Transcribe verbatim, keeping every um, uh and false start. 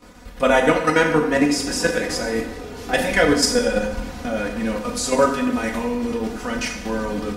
but I don't remember many specifics. I, I think I was, uh, uh, you know, absorbed into my own little crunched world of